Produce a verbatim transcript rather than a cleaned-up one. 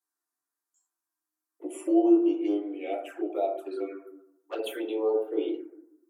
Before we begin the actual baptism, let's renew our creed.